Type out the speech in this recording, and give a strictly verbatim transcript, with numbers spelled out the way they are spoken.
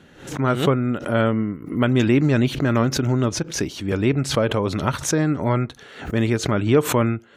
Mal von, ähm, man, wir leben ja nicht mehr neunzehnhundertsiebzig, wir leben zweitausendachtzehn und wenn ich jetzt mal hier von